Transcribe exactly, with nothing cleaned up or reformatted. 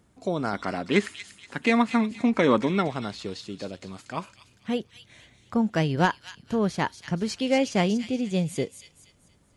コーナーからです。竹山さん、今回はどんなお話をしていただけますか？はい。今回は当社株式会社インテリジェンス